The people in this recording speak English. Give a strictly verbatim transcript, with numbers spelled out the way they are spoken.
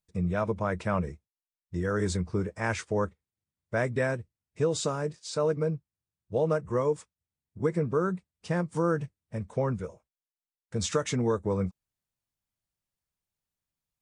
in Yavapai County. The areas include Ash Fork, Baghdad, Hillside, Seligman, Walnut Grove, Wickenburg, Camp Verde, and Cornville. Construction work will include